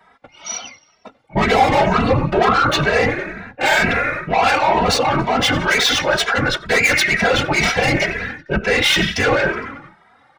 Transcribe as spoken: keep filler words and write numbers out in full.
We're going over the border today, and why all of us aren't a bunch of racist white supremacist bigots because we think that they should do it.